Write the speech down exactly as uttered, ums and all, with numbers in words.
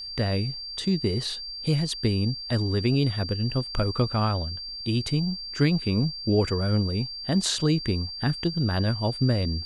Day to this, he has been a living inhabitant of Pocock Island, eating, drinking water only, and sleeping after the manner of men.